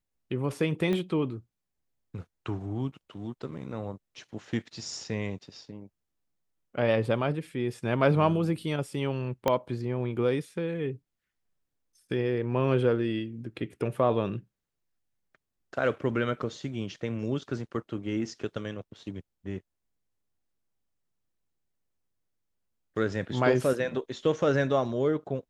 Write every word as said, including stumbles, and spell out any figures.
E você entende tudo. Tudo, tudo também não. Tipo fifty Cent, assim. É, já é mais difícil, né? Mas uma Hum. musiquinha assim, um popzinho em inglês, você você manja ali do que que estão falando. Cara, o problema é que é o seguinte, tem músicas em português que eu também não consigo entender. Por exemplo, estou Mas, fazendo, estou fazendo amor com